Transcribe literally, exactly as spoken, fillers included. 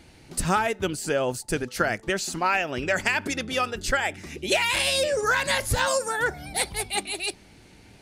tied themselves to the track. They're smiling. They're happy to be on the track. Yay! Run us over!